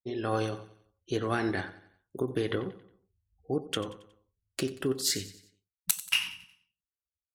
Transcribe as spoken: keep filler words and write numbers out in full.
ni loyo i Rwanda gubedo Hutu ki Tutsi.